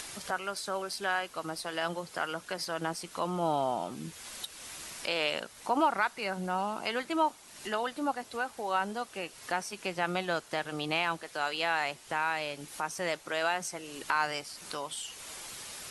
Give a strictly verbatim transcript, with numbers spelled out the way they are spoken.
gustar los Souls-like o me suelen gustar los que son así como eh, como rápidos, ¿no? El último, lo último que estuve jugando, que casi que ya me lo terminé, aunque todavía está en fase de prueba, es el Hades dos.